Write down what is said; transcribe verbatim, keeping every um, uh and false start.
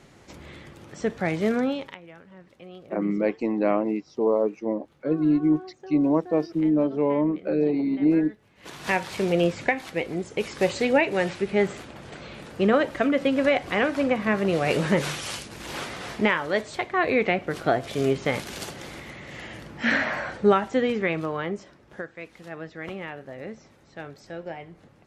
Surprisingly, I don't have any of أما كن داغني يتواجهون أديلي وتكين وطاس النزورن أديلين have too many scratch mittens, especially white ones, because you know what, come to think of it, I don't think I have any white ones. Now let's check out your diaper collection you sent. Lots of these rainbow ones, perfect, because I was running out of those, so I'm so glad